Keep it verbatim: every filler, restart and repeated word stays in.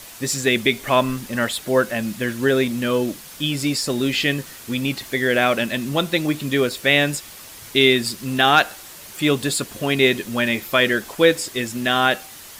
This is a big problem in our sport, and there's really no easy solution. We need to figure it out. And, and one thing we can do as fans is not feel disappointed when a fighter quits, is not